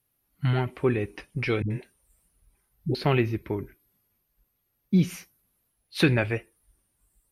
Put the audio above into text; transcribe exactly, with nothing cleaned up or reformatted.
Moins Paulette John, haussant les épaules. — Is ! ce navet !